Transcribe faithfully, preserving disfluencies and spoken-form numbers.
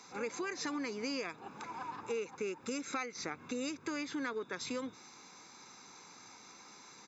refuerza una idea este, que es falsa, que esto es una votación